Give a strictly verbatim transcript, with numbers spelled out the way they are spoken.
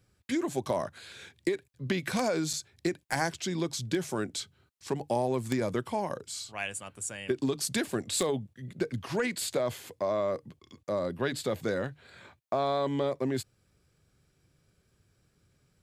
Beautiful car. It because it actually looks different from all of the other cars. Right, it's not the same. It looks different. So great stuff. Uh, uh, great stuff there. Um, let me.